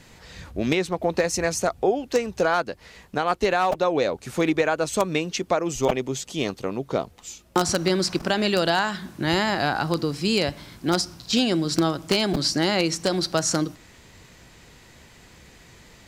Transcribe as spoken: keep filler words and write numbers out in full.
O mesmo acontece nesta outra entrada, na lateral da U E L, que foi liberada somente para os ônibus que entram no campus. Nós sabemos que para melhorar, né, a, a rodovia, nós tínhamos, nós temos, né, estamos passando